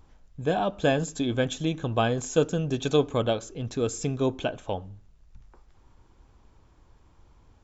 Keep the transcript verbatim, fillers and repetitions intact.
there are plans to eventually combine certain digital products into a single platform